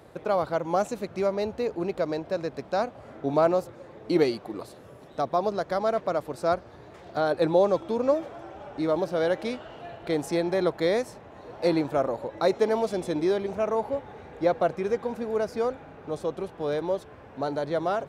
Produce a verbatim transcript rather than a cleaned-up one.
Trabajar más efectivamente únicamente al detectar humanos y vehículos. Tapamos la cámara para forzar uh, el modo nocturno y vamos a ver aquí que enciende lo que es el infrarrojo. Ahí tenemos encendido el infrarrojo y a partir de configuración nosotros podemos mandar llamar